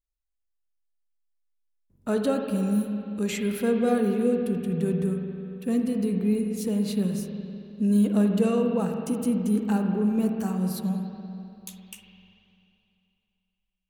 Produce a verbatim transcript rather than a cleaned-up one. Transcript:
ọjọ́ kìíní oṣù february yóò tutù dòdò twenty degree celsius ní ọjọ́ wà títí di aago mẹ́ta ọ̀sán.